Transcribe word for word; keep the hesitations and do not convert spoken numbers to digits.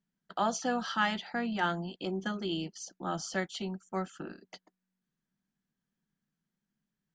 also hide her young in the leaves while searching for food.